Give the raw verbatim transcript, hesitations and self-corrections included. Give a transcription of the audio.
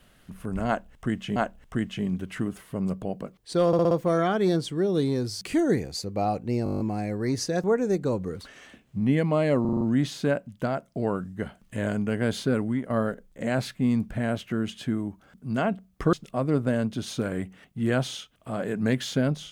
for not preaching, not preaching the truth from the pulpit. So if our audience really is curious about Nehemiah Reset, where do they go, Bruce? Nehemiah Reset dot org. And like I said, we are asking pastors to not person other than to say, yes, uh, it makes sense